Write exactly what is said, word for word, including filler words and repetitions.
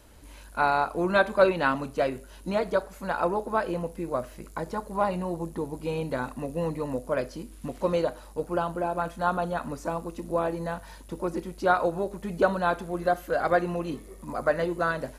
olunatuukayo n'amugjayo naye ajja kufuna olw'okuba M P waffe ajja kuba alina obudde obugenda mu gundi omwo okukola ki mu kkomera okulambula abantu n'amanya musango ki gwalina tukoze tutya oba okutujjamu n'atubuulira ffe abali muli bannayuganda